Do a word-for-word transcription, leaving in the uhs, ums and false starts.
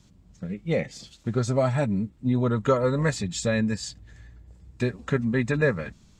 Yes, because if I hadn't, you would have got a message saying this couldn't be delivered.